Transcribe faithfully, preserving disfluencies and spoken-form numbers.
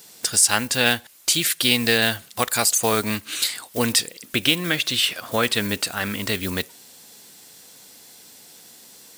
interessante, tiefgehende Podcast-Folgen. Und beginnen möchte ich heute mit einem Interview mit